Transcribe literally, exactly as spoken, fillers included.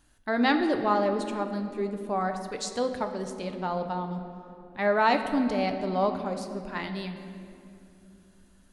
I remember that while I was travelling through the forests which still cover the state of Alabama, I arrived one day at the log house of a pioneer.